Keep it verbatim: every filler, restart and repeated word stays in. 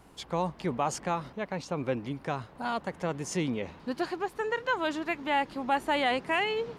Szko, kiełbaska, jakaś tam wędlinka, a tak tradycyjnie. No to chyba standardowo, żurek, biała kiełbasa, jajka i